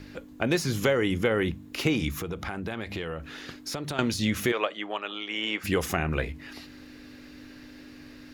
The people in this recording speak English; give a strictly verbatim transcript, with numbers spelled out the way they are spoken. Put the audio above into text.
And this is very, very key for the pandemic era. Sometimes you feel like you want to leave your family.